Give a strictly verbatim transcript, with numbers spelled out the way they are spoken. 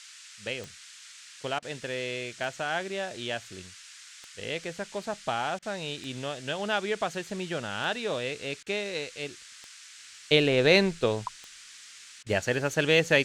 Veo. Collab entre Casa Agria y Aisling. Ve que esas cosas pasan y, y no, no es una beer para hacerse millonario. Es, es que el, el evento de hacer esa cerveza y